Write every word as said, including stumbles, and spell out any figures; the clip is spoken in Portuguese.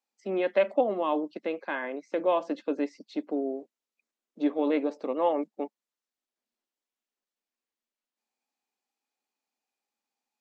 Sim, e até como algo que tem carne. Você gosta de fazer esse tipo de rolê gastronômico?